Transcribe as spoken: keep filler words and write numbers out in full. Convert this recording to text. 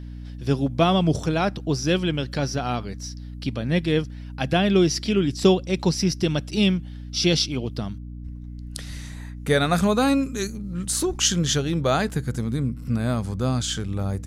ורובם המוחלט עוזב למרכז הארץ, כי בנגב עדיין לא השכילו ליצור אקוסיסטם מתאים שישאיר אותם. כן, אנחנו עדיין סוג של נשארים בהייטק, אתם יודעים, תנאי העבודה של ההייטק